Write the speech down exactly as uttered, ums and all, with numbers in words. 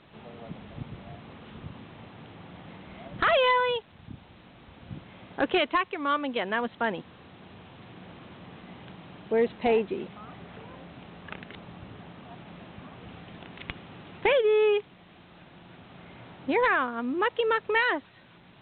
Hi, Ellie. Okay, attack your mom again. That was funny. Where's Paigey? Paigey! You're a mucky muck mess.